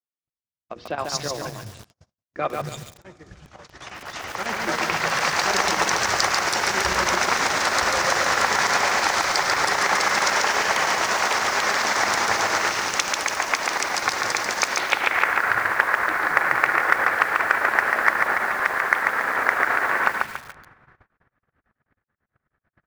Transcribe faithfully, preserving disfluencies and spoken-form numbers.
of South Carolina. Governor. Thank you.